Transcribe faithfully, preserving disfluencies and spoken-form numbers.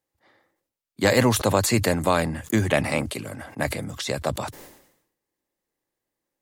ja edustavat siten vain yhden henkilön näkemyksiä tapahtumista.